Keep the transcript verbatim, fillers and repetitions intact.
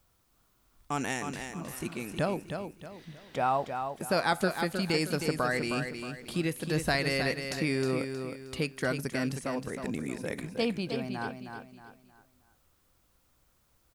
on end, on end. seeking dope. Dope. Dope. Dope. Dope. So after so fifty, after days, fifty of days sobriety, of sobriety Kiedis, Kiedis decided, decided to, to take drugs take again drugs to celebrate, again to celebrate the new music. They'd be doing, They'd be that. doing that.